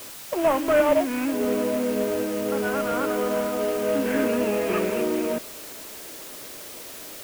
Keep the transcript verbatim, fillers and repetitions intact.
اللهم يا رب.